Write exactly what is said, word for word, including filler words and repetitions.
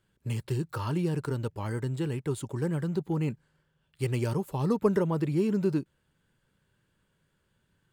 நேத்து காலியா இருக்குற அந்த பாழடைஞ்ச லைட்ஹவுஸுக்குள்ள நடந்து போனேன், என்னை யாரோ ஃபாலோ பண்ற மாதிரியே இருந்தது.